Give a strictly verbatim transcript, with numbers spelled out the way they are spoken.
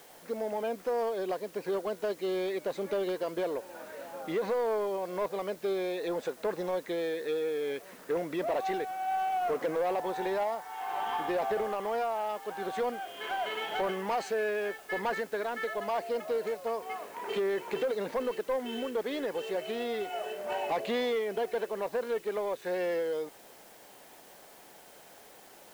En último momento la gente se dio cuenta de que este asunto hay que cambiarlo. Y eso no solamente es un sector, sino que eh, es un bien para Chile, porque nos da la posibilidad de hacer una nueva constitución con más, eh, con más integrantes, con más gente, ¿cierto? Que, que en el fondo que todo el mundo opine, pues si aquí, aquí hay que reconocer que los... Eh,